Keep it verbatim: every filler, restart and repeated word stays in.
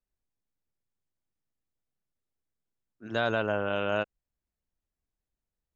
لا لا لا لا لا.